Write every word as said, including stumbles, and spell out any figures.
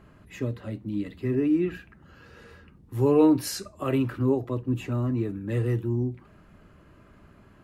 շատ հայտնի երգերը իր, որոնց արինքնող պատմության և մեղեդու